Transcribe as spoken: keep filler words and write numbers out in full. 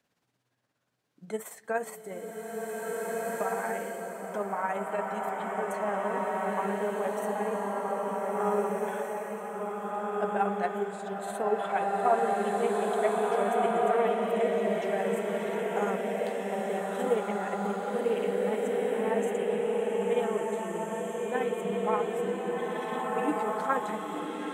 disgusted by the lies that these people tell on their website um, about that it's just so high quality. They make every dress, they design every dress, um, and they put it in, and they put it in nice plastic, mail it to you, nice boxes, but you can contact them.